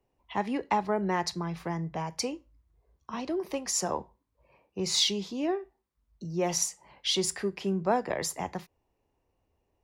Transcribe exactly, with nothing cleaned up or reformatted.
Have you ever met my friend Betty? I don't think so. Is she here? Yes, she's cooking burgers at the